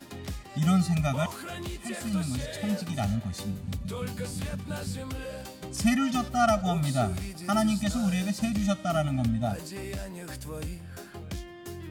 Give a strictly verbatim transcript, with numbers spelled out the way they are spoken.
이런 생각을 할 수 있는 것이 청직이라는 것입니다. 세를 줬다라고 합니다. 하나님께서 우리에게 세 주셨다라는 겁니다.